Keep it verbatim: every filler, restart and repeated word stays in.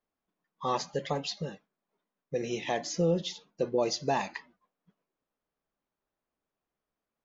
asked the tribesman, when he had searched the boy's bag.